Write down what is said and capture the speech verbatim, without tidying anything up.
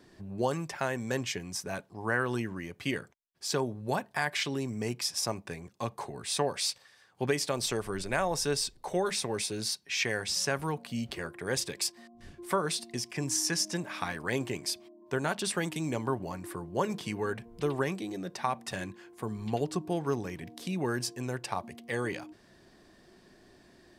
one-time mentions that rarely reappear. So what actually makes something a core source? Well, based on Surfer's analysis, core sources share several key characteristics. First is consistent high rankings. They're not just ranking number one for one keyword, they're ranking in the top ten for multiple related keywords in their topic area.